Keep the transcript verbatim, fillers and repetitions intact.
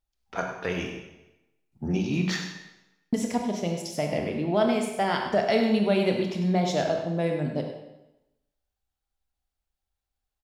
that they need? There's a couple of things to say there, really. One is that the only way that we can measure at the moment that